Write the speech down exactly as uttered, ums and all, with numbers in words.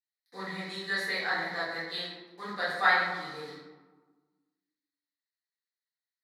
انہیں دیگر سے علیحدہ کر کے ان پر فائرنگ کی گئی۔